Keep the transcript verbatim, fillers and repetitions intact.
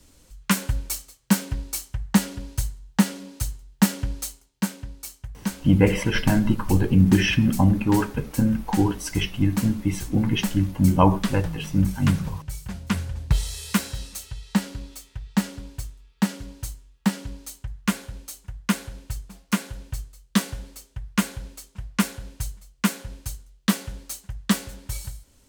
Die wechselständig oder in Büschen angeordneten, kurz gestielten bis ungestielten Laubblätter sind einfach.